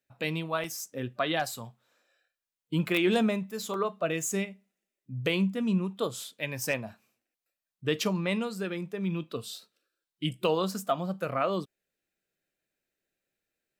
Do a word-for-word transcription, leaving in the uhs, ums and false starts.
Pennywise el payaso, increíblemente solo aparece veinte minutos en escena. De hecho, menos de veinte minutos. Y todos estamos aterrados.